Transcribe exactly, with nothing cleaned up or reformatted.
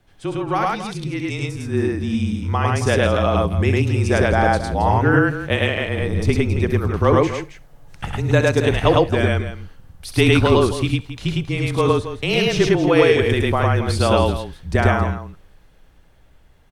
So if the Rockies can get into the, the mindset of, of making these at-bats longer and, and, and taking a different approach, I think that's going to help them stay close, keep, keep games close, and chip away if they find themselves down